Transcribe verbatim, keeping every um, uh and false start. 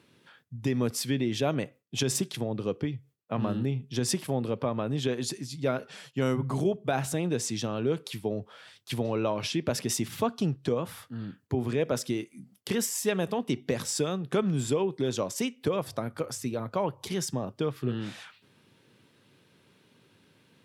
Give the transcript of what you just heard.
démotiver les gens, mais je sais qu'ils vont dropper à un mm. moment donné. Je sais qu'ils vont dropper à un moment donné. Il y a, y a un gros bassin de ces gens-là qui vont, qui vont lâcher parce que c'est fucking tough, mm. pour vrai, parce que Chris, si, admettons, t'es personne, comme nous autres, là, genre, c'est tough, c'est encore, c'est encore crissement tough, là. Mm.